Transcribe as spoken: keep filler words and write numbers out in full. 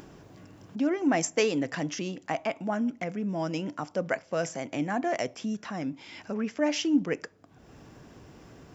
During my stay in the country, I ate one every morning after breakfast and another at tea time a refreshing break